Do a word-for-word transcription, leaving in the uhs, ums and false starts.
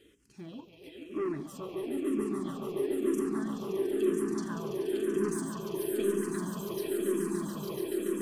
Okay. Alright, so now this card here is the Tower. This is a thing, this is a thing, this is a thing, this